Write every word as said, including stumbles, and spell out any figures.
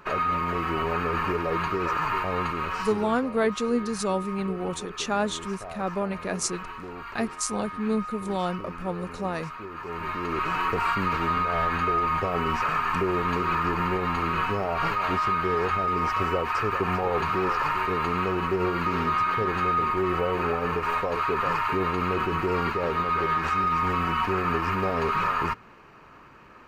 The lime, gradually dissolving in water charged with carbonic acid, acts like milk of lime upon the clay.